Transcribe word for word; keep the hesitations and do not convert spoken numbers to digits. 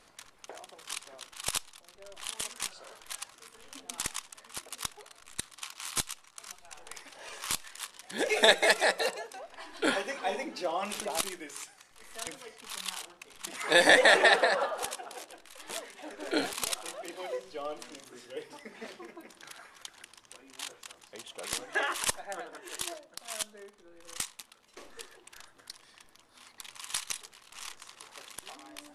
I think I think John should see this. It sounds like people not working. People think John sees this, right? Are you struggling? I'm very familiar with it.